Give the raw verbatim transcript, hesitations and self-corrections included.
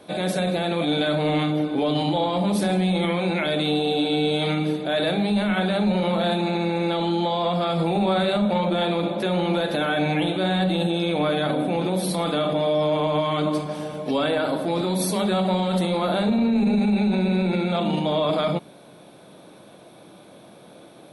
سكن لهم والله سميع عليم ألم يعلموا أن الله هو يقبل التوبة عن عباده ويأخذ الصدقات ويأخذ الصدقات وأن الله